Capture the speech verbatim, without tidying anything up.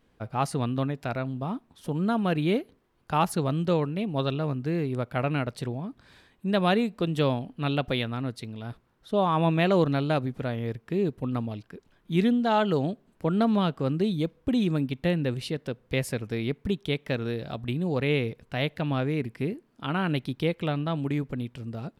காசு வந்தோடனே தரம்பான். சொன்ன மாதிரியே காசு வந்த உடனே முதல்ல வந்து இவ கடனை அடைச்சிருவான். இந்த மாதிரி கொஞ்சம் நல்ல பையன் தான்னு வச்சுங்களேன். ஸோ அவன் மேலே ஒரு நல்ல அபிப்பிராயம் இருக்குது பொன்னம்மாளுக்கு. இருந்தாலும் பொன்னம்மாவுக்கு வந்து எப்படி இவங்கிட்ட இந்த விஷயத்தை பேசுறது, எப்படி கேட்கறது அப்படின்னு ஒரே தயக்கமாகவே இருக்குது. ஆனால் அன்னைக்கு கேட்கலான்னு தான் முடிவு பண்ணிகிட்டு இருந்தா.